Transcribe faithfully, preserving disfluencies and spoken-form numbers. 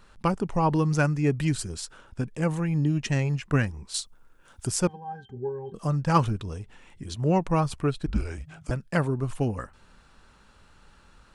by the problems and the abuses that every new change brings. The civilized world undoubtedly is more prosperous today than ever before.